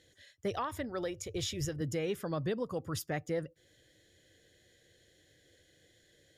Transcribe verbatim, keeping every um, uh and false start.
They often relate to issues of the day from a biblical perspective